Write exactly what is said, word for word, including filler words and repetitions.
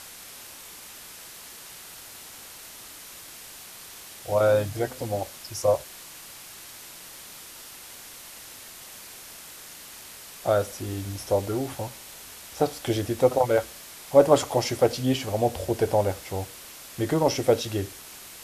Ouais, exactement, c'est ça. Ah, c'est une histoire de ouf, hein. Ça, parce que j'étais tête en l'air. En fait, moi, je- quand je suis fatigué, je suis vraiment trop tête en l'air, tu vois. Mais que quand je suis fatigué.